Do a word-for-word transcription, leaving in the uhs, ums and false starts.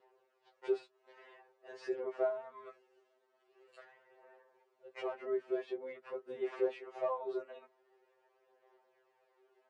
just instead of um, trying to refresh it, we put the refreshing files and then